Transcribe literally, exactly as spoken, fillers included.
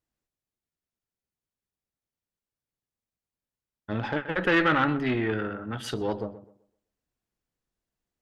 أنا الحقيقة تقريبا عندي آه، نفس الوضع.